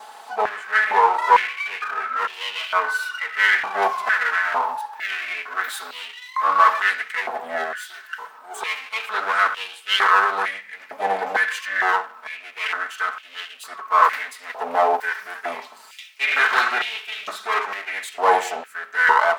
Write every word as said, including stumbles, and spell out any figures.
I was radio right here, I was a very well planted around period recently. I'm not very the couple years. So hopefully we'll have those very early in the beginning of next year. And we've already reached out to the emergency departments and let them know that we'll be immediately getting things scheduled the installation for their